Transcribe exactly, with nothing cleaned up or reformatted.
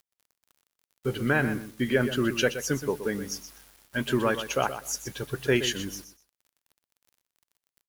But men began to reject simple things, and to write tracts, interpretations.